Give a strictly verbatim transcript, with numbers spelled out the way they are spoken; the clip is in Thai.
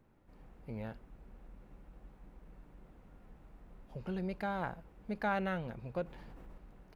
อย่างเงี้ยผมก็เลยไม่กล้าไม่กล้านั่งอ่ะผมก็